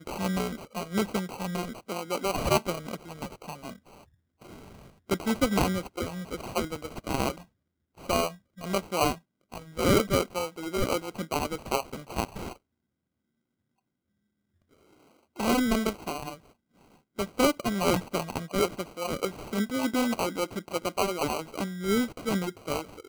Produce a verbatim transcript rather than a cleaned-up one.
comment, uh, missing comment uh, that will happen if you miss comment. The peace of mind that brings is harder to describe. So, number four, I'm very grateful that we were able to buy this house in profit. Item number five. The first milestone I'm grateful for is simply being able to pick up our lives and move to a new place